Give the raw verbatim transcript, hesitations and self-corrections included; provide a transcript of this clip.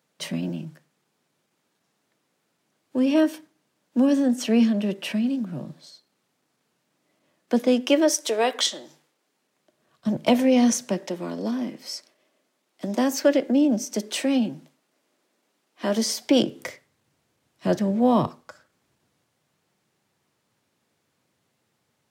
training. We have more than three hundred training rules, but they give us direction on every aspect of our lives. And that's what it means to train. How to speak, how to walk,